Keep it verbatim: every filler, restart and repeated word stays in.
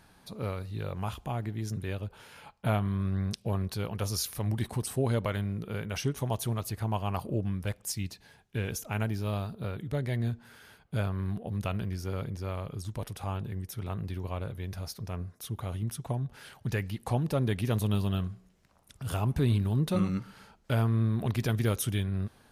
äh, hier machbar gewesen wäre. Ähm, und, äh, und das ist vermutlich kurz vorher bei den äh, in der Schildformation, als die Kamera nach oben wegzieht, äh, ist einer dieser äh, Übergänge, ähm, um dann in dieser in dieser super totalen irgendwie zu landen, die du gerade erwähnt hast, und dann zu Karim zu kommen. Und der ge- kommt dann, der geht dann so eine so eine Rampe hinunter mhm. ähm, und geht dann wieder zu den